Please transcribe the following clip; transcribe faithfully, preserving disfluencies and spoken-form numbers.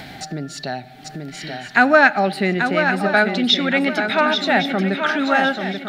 Westminster. Our alternative Our is about ensuring a departure from the cruel